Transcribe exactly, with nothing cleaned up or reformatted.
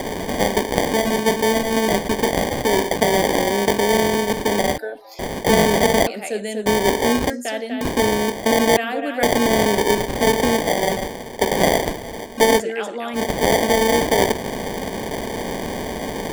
And so then we would insert that into, what I would recommend is taking an outline